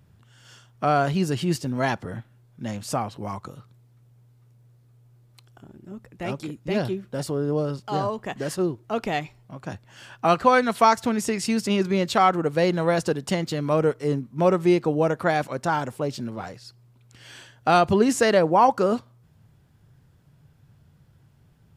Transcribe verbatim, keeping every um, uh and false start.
Uh, he's a Houston rapper named Sauce Walka. Uh, okay. Thank okay. you. Thank yeah, you. That's what it was. Oh, yeah. okay. That's who. Okay. Okay. Uh, according to Fox twenty-six Houston, he is being charged with evading arrest or detention, motor in motor vehicle, watercraft, or tire deflation device. Uh, police say that Walka